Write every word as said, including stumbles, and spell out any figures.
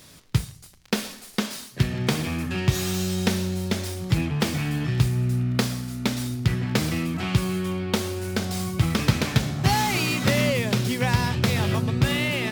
Baby, here I am, I'm a man.